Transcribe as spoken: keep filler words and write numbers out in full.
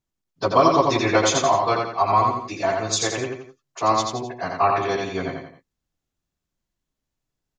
The bulk of the reduction occurred among the administrative, transport and artillery units.